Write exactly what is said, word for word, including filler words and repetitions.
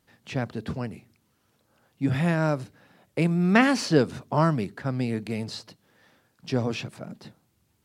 chapter twenty. You have a massive army coming against Jehoshaphat.